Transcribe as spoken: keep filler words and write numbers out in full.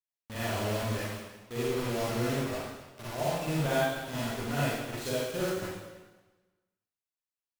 Now one day, they were wandering about, and all came back after night except Turpin.